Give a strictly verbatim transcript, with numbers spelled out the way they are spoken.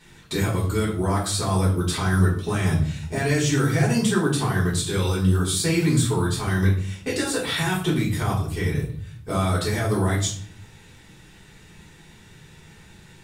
to have a good, rock-solid retirement plan. And as you're heading to retirement still and your savings for retirement, it doesn't have to be complicated uh, to have the right